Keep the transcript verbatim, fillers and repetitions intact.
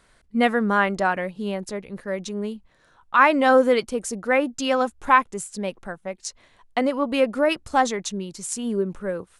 "Never mind, daughter," he answered encouragingly. "I know that it takes a great deal of practice to make perfect, and it will be a great pleasure to me to see you improve."